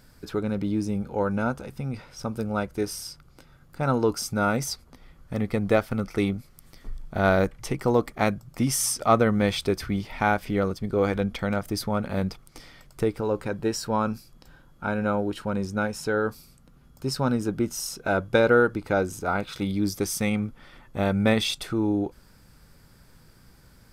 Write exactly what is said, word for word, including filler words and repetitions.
that we're going to be using or not. I think something like this kind of looks nice, and we can definitely uh, take a look at this other mesh that we have here. Let me go ahead and turn off this one and take a look at this one. I don't know which one is nicer. This one is a bit uh, better because I actually use the same uh, mesh to